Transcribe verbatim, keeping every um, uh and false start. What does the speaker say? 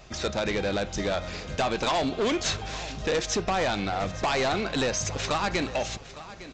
Verteidiger der Leipziger David Raum und der F C Bayern. Bayern lässt Fragen offen.